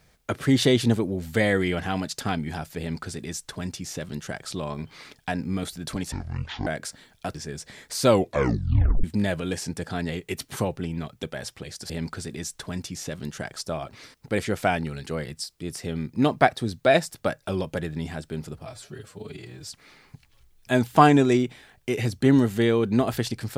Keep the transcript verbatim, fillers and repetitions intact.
appreciation of it will vary on how much time you have for him, because it is twenty-seven tracks long, and most of the twenty-seven tracks are this is. So if you've never listened to Kanye, it's probably not the best place to see him, because it is twenty-seven track start. But if you're a fan, you'll enjoy it. It's it's him not back to his best, but a lot better than he has been for the past three or four years. And finally, it has been revealed, not officially confirmed,